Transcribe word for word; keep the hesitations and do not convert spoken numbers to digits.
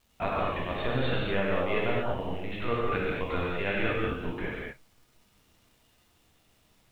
A continuación es enviado a Viena como ministro plenipotenciario del duque.